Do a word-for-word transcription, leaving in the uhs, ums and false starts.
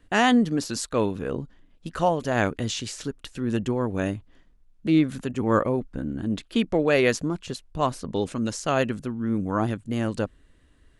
And, Missus Scoville," he called out as she slipped through the doorway, "leave the door open, and keep away as much as possible from the side of the room where I have nailed up